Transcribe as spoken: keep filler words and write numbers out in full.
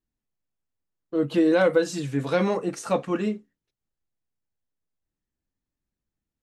Ok, là, vas-y, je vais vraiment extrapoler.